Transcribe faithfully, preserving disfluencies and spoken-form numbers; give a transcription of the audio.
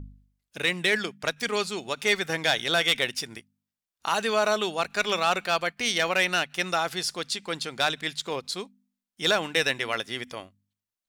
రెండేళ్లు ప్రతిరోజూ ఒకే విధంగా ఇలాగే గడిచింది. ఆదివారాలు వర్కర్లు రారు కాబట్టి ఎవరైనా కింద ఆఫీసుకొచ్చి కొంచెం గాలి పీల్చుకోవచ్చు. ఇలా ఉండేదండి వాళ్ళ జీవితం.